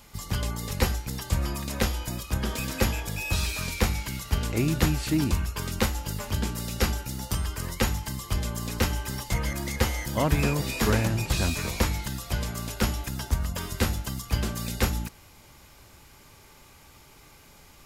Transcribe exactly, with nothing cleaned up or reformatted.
A B C. Audio Grand Central.